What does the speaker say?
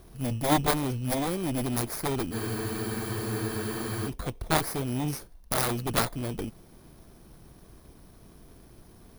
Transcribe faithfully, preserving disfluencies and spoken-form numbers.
the building is new, we need to make sure that the proportions of the document